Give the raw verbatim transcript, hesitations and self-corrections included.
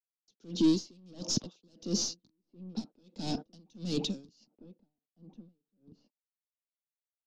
producing lots of lettuce, paprika and tomatoes.